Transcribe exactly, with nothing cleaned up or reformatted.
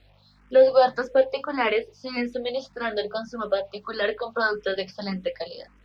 Los huertos particulares siguen suministrando el consumo particular con productos de excelente calidad.